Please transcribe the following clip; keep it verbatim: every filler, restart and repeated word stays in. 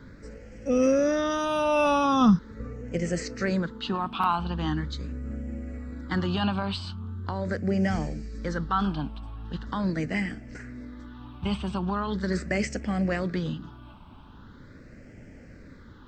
It is a stream of pure positive energy. And the universe, all that we know, is abundant with only that. This is a world that is based upon well-being.